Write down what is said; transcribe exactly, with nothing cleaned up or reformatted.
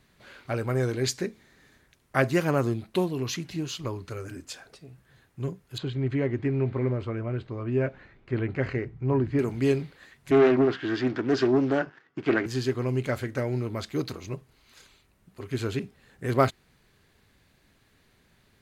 Alemania del Este, allí ha ganado en todos los sitios la ultraderecha. Sí. ¿No? Esto significa que tienen un problema los alemanes todavía, que el encaje no lo hicieron bien, que hay algunos que se sienten de segunda y que la crisis económica afecta a unos más que otros, ¿no? Porque es así. Es más,